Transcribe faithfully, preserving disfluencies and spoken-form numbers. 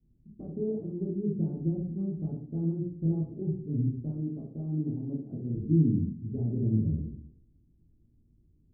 پتہٕ اَمہِ ؤریہِ شارجاہَس منٛز پاکِستانَس خٕلاف اوس نہٕ ہِنٛدوستٲنۍ کپتان محمد اظہر الدیٖن زیادٕ رنہٕ بنٲوِتھ